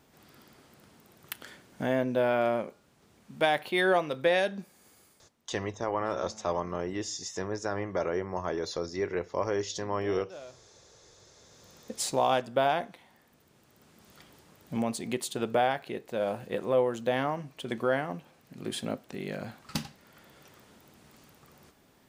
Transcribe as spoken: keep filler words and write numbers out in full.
And uh, back here on the bed که میتواند از توانایی سیستم زمین برای مهیاسازی رفاه اجتماعی. It slides back, and once it gets to the back, it uh, it lowers down to the ground. Loosen up the uh,